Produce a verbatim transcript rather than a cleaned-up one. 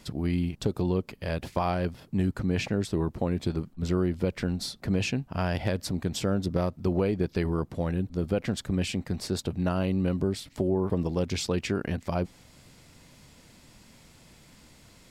We took a look at five new commissioners that were appointed to the Missouri Veterans Commission. I had some concerns about the way that they were appointed. The Veterans Commission consists of nine members, four from the legislature and five